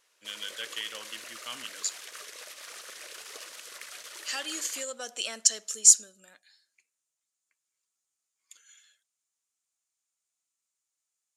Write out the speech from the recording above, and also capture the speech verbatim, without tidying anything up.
And in a decade, I'll give you communism. How do you feel about the anti-police movement?